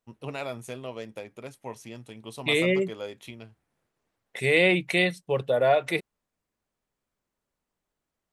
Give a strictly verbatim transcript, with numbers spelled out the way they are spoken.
Un arancel noventa y tres por ciento, incluso más alto ¿Qué? que la de China. ¿Qué? ¿Y qué exportará? ¿Qué